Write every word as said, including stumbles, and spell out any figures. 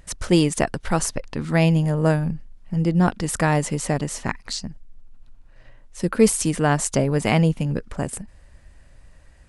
was pleased at the prospect of reigning alone, and did not disguise her satisfaction. So Christie's last day was anything but pleasant.